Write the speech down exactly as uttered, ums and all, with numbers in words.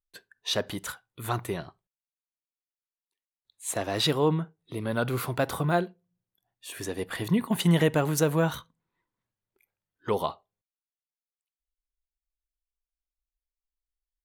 chapitre vingt et un. Ça va, Jérôme? Les menottes vous font pas trop mal? Je vous avais prévenu qu'on finirait par vous avoir. Laura.